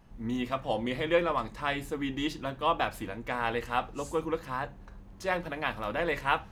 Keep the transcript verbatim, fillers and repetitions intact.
มีครับผมมีให้เลือกระหว่างไทยสวีดิชแล้วก็แบบศรีลังกาเลยครับรบกวนคุณลูกค้าแจ้งพนักงานของเราได้เลยครับ